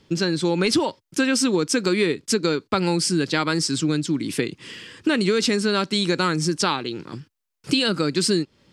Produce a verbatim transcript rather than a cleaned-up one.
先生说没错，这就是我这个月这个办公室的加班时数跟助理费。那你就会牵涉到第一个当然是诈领嘛，第二个就是